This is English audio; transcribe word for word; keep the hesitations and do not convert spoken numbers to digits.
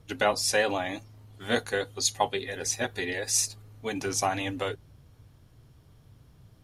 About sailing, Wikke was probably at his happiest when designing boats.